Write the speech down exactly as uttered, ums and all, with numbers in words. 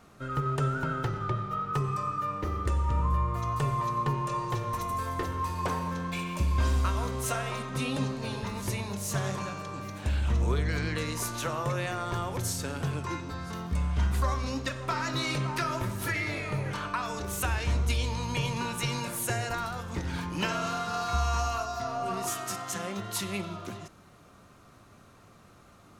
Outside demons inside will destroy ourselves from the panic of fear. Outside demons inside of now is the time to embrace.